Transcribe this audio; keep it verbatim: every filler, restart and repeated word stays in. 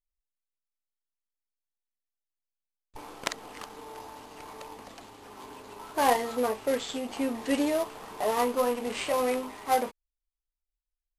Hi, this is my first YouTube video, and I'm going to be showing how to